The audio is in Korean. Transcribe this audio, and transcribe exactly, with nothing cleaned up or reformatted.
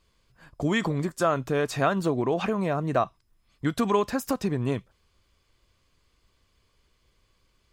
고위공직자한테 제한적으로 활용해야 합니다. 유튜브로 테스터티비님,